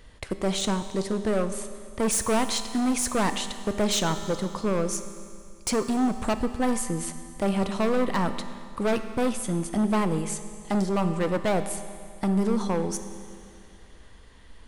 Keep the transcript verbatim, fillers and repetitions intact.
With their sharp little bills, they scratched and they scratched with their sharp little claws, till in the proper places they had hollowed out great basins and valleys, and long river beds, and little holes